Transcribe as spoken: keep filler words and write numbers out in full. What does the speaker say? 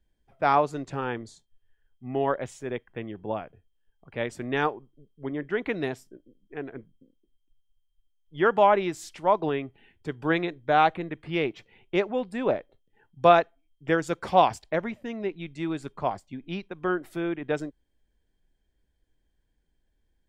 a thousand times more acidic than your blood. Okay, so now when you're drinking this, and, and your body is struggling to bring it back into pH. It will do it, but there's a cost. Everything that you do is a cost. You eat the burnt food, it doesn't